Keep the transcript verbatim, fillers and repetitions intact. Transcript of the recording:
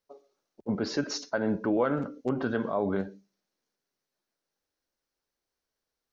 Und besitzt einen Dorn unter dem Auge.